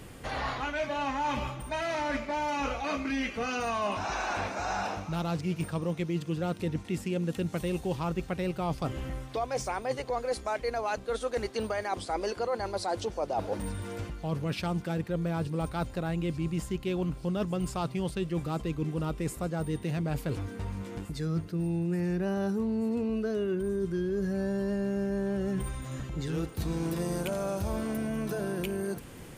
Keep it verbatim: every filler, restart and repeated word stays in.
हमें अमेरिका। नाराजगी की खबरों के बीच गुजरात के डिप्टी सीएम नितिन पटेल को हार्दिक पटेल का ऑफर। तो हमें सामेथी कांग्रेस पार्टी ने बात करशो कि नितिन भाई ने आप शामिल करो ने हमें साचू पद आपो। और वर्षांत कार्यक्रम में आज मुलाकात कराएंगे बीबीसी के उन हुनरमंद साथियों से जो गाते गुनगुनाते सजा देते हैं महफिल। जो तू मेरा हमदर्द है, जो तू मेरा हमदर्द